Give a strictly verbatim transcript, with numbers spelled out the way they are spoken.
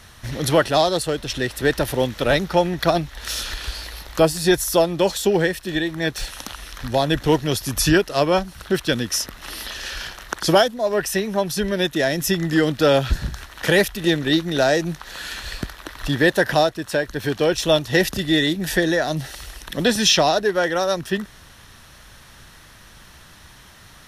Uns war klar, dass heute eine schlechte Wetterfront reinkommen kann. Dass es jetzt dann doch so heftig regnet, war nicht prognostiziert, aber hilft ja nichts. Soweit wir aber gesehen haben, sind wir nicht die Einzigen, die unter kräftigem Regen leiden. Die Wetterkarte zeigt ja für Deutschland heftige Regenfälle an. Und das ist schade, weil gerade am Pfingsten